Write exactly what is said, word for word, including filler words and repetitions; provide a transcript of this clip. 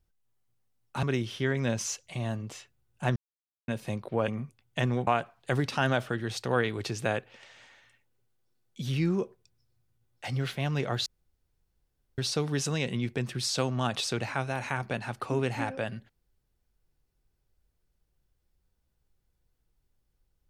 somebody hearing this, and I'm going to think what, and what every time I've heard your story, which is that you and your family are you're so resilient, and you've been through so much. So to have that happen, have COVID happen,